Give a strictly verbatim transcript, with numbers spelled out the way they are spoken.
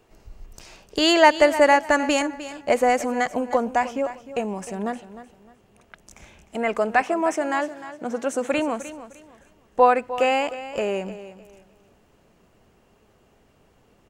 Y la tercera también, esa es una, un contagio emocional. En el contagio emocional nosotros sufrimos porque eh,